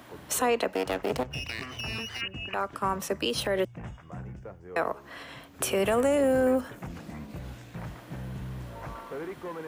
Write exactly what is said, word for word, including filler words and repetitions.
site w w w dot com, so be sure to go. Toodaloo.